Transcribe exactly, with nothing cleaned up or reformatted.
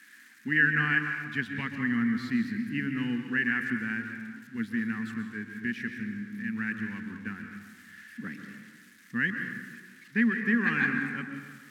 We are not just buckling on the season, even though right after that was the announcement that Bishop and, and Radulov were done. Right. Right? They were, they were on... a, a,